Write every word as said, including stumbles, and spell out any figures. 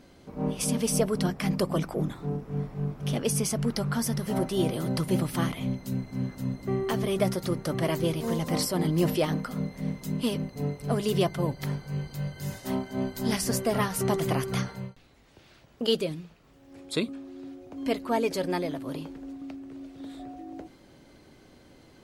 E se avessi avuto accanto qualcuno che avesse saputo cosa dovevo dire o dovevo fare, avrei dato tutto per avere quella persona al mio fianco. E Olivia Pope la sosterrà a spada tratta. Gideon. Sì? Per quale giornale lavori?